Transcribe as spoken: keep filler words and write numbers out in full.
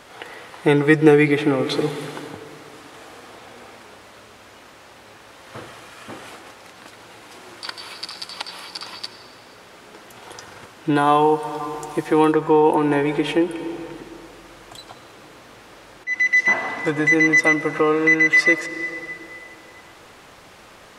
and with navigation also. Now if you want to go on navigation, so this is Nissan Patrol six.